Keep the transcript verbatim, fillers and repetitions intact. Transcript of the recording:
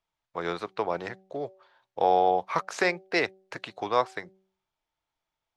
뭐 연습도 많이 했고 어 학생 때 특히 고등학생